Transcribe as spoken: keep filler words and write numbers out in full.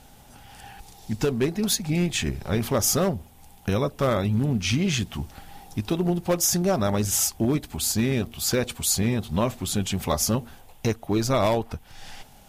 E também tem o seguinte, a inflação, ela está em um dígito e todo mundo pode se enganar, mas oito por cento, sete por cento, nove por cento de inflação é coisa alta.